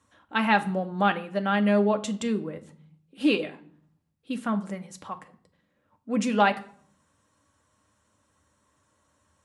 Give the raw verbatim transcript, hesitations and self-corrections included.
I have more money than I know what to do with. Here." He fumbled in his pocket. "Would you like